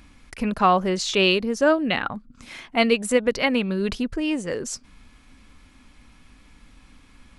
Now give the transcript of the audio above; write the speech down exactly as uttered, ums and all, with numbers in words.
can call his shade his own now, and exhibit any mood he pleases.